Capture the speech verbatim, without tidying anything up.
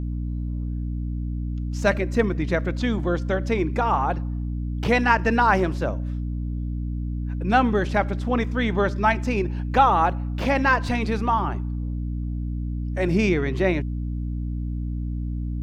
Second Timothy chapter two, verse thirteen, God cannot deny himself. Numbers chapter twenty-three, verse nineteen, God cannot change his mind. And here in James